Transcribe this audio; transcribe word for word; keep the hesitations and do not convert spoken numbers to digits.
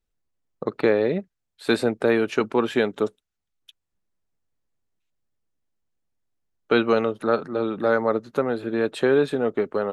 Ok, sesenta y ocho por ciento. Pues bueno, la, la, la de Marte también sería chévere, sino que bueno,